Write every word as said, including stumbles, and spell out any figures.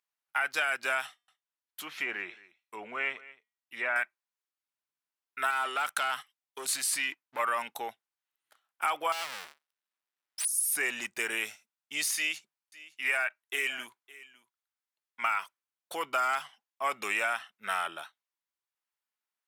aja aja tụfere onwe ya n'alaka osisi kpọrọ nkụ. Agwọ ahụ selitere isi ya elu ma kụdaa ọdụ ya n'ala.